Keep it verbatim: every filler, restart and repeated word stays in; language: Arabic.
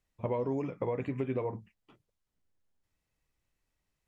هبقى اوريك الفيديو ده برضه.